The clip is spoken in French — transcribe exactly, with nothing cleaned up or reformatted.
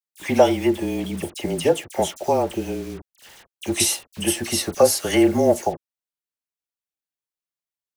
Depuis l'arrivée de Liberty Media, tu penses quoi de, de, de ce qui se passe réellement en forme?